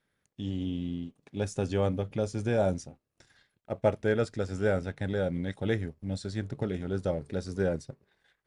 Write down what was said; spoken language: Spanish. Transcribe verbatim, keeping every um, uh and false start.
y la estás llevando a clases de danza, aparte de las clases de danza que le dan en el colegio. No sé si en tu colegio les daban clases de danza.